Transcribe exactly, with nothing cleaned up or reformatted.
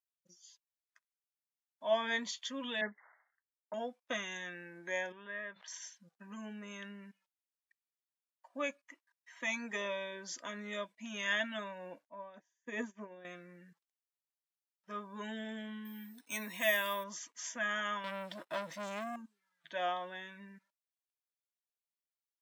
Orange tulip open their lips, blooming. Quick fingers on your piano are sizzling. The room inhales sound of you, darling.